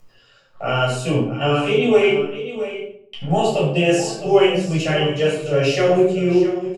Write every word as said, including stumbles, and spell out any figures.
uh, soon. Uh, anyway, most of these points which I just uh, showed you